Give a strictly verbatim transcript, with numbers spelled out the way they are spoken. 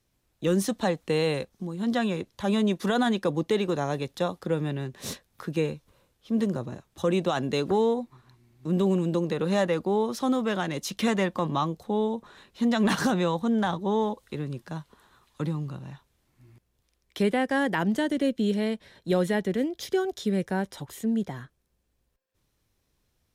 연습할 때 뭐 현장에 당연히 불안하니까 못 데리고 나가겠죠. 그러면은 그게 힘든가 봐요. 벌이도 안 되고 운동은 운동대로 해야 되고 선후배 간에 지켜야 될 건 많고 현장 나가면 혼나고 이러니까 어려운가 봐요. 게다가 남자들에 비해 여자들은 출연 기회가 적습니다.